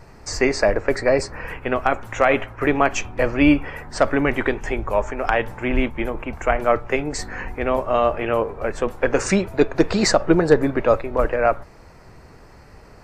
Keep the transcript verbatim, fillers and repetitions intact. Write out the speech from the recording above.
say side effects, guys, you know, I've tried pretty much every supplement you can think of. You know, I really, you know, keep trying out things, you know, uh, you know, so the fee, the, the key supplements that we'll be talking about here are